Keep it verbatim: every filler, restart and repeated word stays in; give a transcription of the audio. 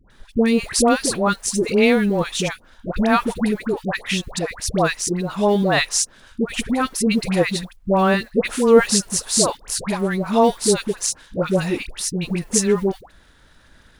When you expose it once to the air and moisture, a powerful chemical reaction takes place in the whole mass, which becomes indicated by an efflorescence of salts covering the whole surface of the heaps in considerable